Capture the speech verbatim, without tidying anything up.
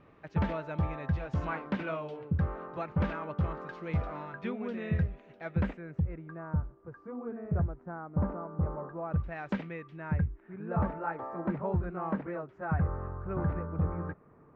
At your buzz, I mean it just might blow. But for now I concentrate on doing it. Ever since eighty-nine, pursuing it. Summertime insomnia, marauder past midnight. We love life, so we holding on real tight. Closing it with the music.